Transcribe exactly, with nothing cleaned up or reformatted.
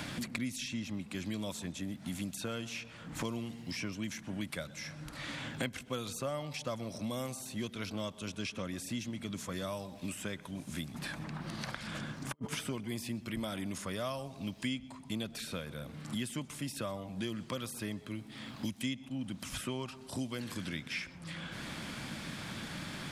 de crises sísmicas mil novecentos e vinte e seis foram os seus livros publicados. Em preparação estavam um romance e outras notas da história sísmica do Faial no século vinte. Foi professor do ensino primário no Faial, no Pico e na Terceira, e a sua profissão deu-lhe para sempre o título de professor Rubem Rodrigues.